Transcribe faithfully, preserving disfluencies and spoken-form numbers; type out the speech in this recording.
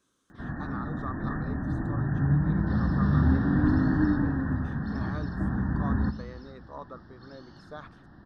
انا عاوز اعمل عمليه ستورج للبيانات، عاوز اعمل عمليه تخزين للبيانات، فهل في قاعده بيانات اقدر برنامج سهل